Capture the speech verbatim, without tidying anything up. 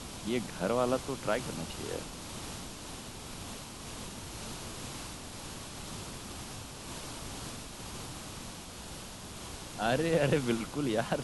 ये घर वाला तो ट्राई करना चाहिए। अरे अरे बिल्कुल यार।